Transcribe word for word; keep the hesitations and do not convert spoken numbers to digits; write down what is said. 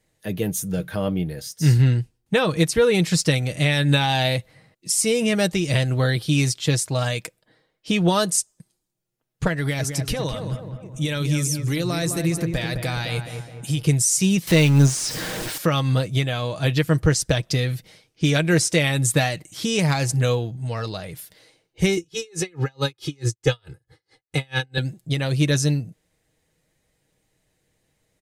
against the communists. Mm-hmm. No, it's really interesting. And uh, seeing him at the end where he's just like, he wants Prendergast to kill him. him. You know, he's, he's realized that he's the bad guy. guy. He can see things from, you know, a different perspective. He understands that he has no more life. He, he is a relic. He is done. And, um, you know, he doesn't